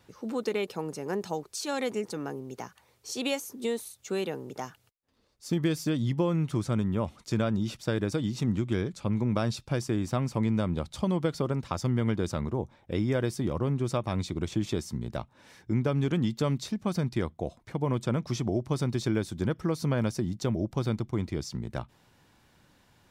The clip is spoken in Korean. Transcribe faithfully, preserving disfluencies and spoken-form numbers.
후보들의 경쟁은 더욱 치열해질 전망입니다. 씨비에스 뉴스 조혜령입니다. 씨비에스의 이번 조사는요. 지난 이십사일에서 이십육일 전국 만 십팔 세 이상 성인 남녀 천오백삼십오 명을 대상으로 에이아르에스 여론조사 방식으로 실시했습니다. 응답률은 이 점 칠 퍼센트였고 표본 오차는 구십오 퍼센트 신뢰 수준의 플러스 마이너스 이 점 오 퍼센트포인트였습니다.